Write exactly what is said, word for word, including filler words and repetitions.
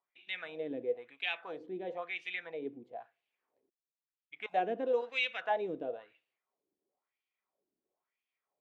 कितने महीने लगे थे, क्योंकि आपको हिस्ट्री का शौक है इसलिए मैंने ये पूछा, क्योंकि ज़्यादातर लोगों को ये पता नहीं होता भाई।